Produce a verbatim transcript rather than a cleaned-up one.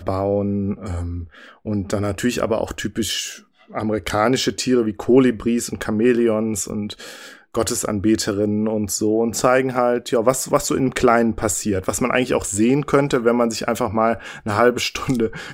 bauen. Ähm, und dann natürlich aber auch typisch amerikanische Tiere wie Kolibris und Chamäleons und Gottesanbeterinnen und so und zeigen halt, ja, was was so im Kleinen passiert, was man eigentlich auch sehen könnte, wenn man sich einfach mal eine halbe Stunde